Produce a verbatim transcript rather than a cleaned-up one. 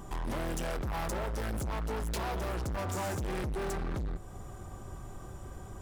Мы не торопимся, пусть подождет водитель.